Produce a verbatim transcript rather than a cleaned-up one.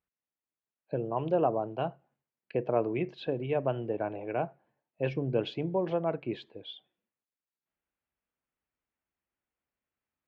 El nom de la banda, que traduït seria Bandera Negra, és un dels símbols anarquistes.